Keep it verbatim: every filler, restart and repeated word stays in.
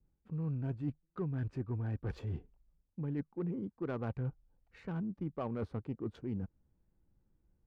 आफ्नो नजिकको मान्छे गुमाएपछि मैले कुनै कुराबाट शान्ति पाउन सकेको छुइनँ।